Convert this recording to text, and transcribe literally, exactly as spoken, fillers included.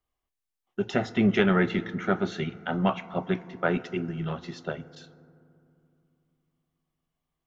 The testing generated controversy and much public debate in the United States.